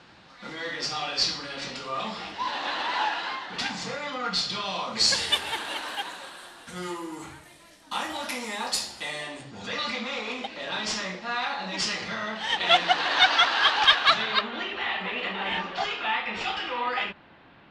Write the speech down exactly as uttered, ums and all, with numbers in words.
America's hottest supernatural duo. Two very large dogs who I'm looking at, and they look at me, and I say, ah, and they say, her, and they leap at me, and I leap back and shut the door, and